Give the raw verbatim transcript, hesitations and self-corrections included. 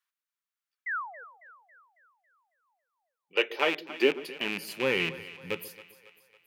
The kite dipped and swayed, but